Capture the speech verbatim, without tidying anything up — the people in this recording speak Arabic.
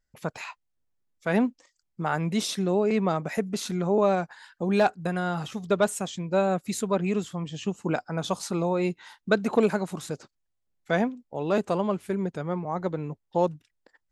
فتح. فاهم؟ ما عنديش اللي هو ايه، ما بحبش اللي هو اقول لا ده انا هشوف ده بس عشان ده فيه سوبر هيروز فمش هشوفه. لا انا شخص اللي هو ايه، بدي كل حاجه فرصتها. فاهم؟ والله طالما الفيلم تمام وعجب النقاد